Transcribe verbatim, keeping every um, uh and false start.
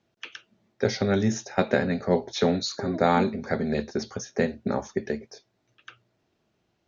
Der Journalist hatte einen Korruptionsskandal im Kabinett des Präsidenten aufgedeckt.